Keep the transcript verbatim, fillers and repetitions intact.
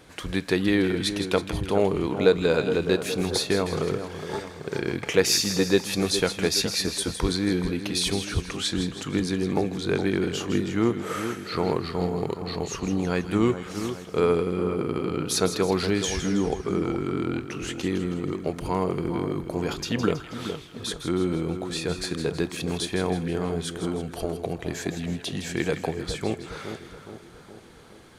tout détailler euh, ce qui est important euh, au-delà de la, de la dette financière euh, euh, classique, des dettes financières classiques, c'est de se poser euh, des questions sur tous, ces, tous les éléments que vous avez euh, sous les yeux. J'en soulignerai deux. Euh, S'interroger sur euh, tout ce qui est euh, emprunt euh, convertible. Est-ce qu'on considère que c'est de la dette financière ou bien est-ce qu'on prend en compte l'effet dilutif et la conversion ?